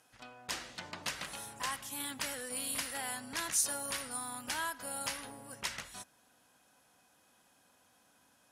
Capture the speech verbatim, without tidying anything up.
I can't believe that not so long ago